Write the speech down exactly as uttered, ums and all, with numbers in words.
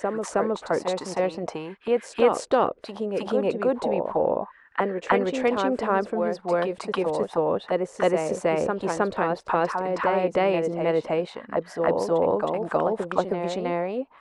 some approach, some approach to certainty, certainty he had stopped, he had stopped thinking it, thinking good, it good to be poor, and retrenching, and retrenching time from his work to give to, give to thought. That is to, that is to say, he sometimes, he sometimes passed entire days in meditation, absorbed, absorbed engulfed, engulfed like a visionary,